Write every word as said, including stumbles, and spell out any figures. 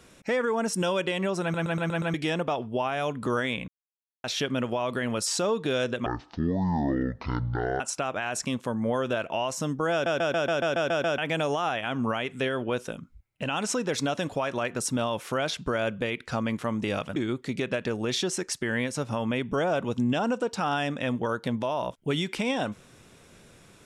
Hey everyone, it's Noah Daniels, and I'm going to begin about wild grain. Last shipment of wild grain was so good that my four-year-old cannot stop asking for more of that awesome bread. I'm not gonna lie, I'm right there with him. And honestly, there's nothing quite like the smell of fresh bread baked coming from the oven. You could get that delicious experience of homemade bread with none of the time and work involved. Well, you can.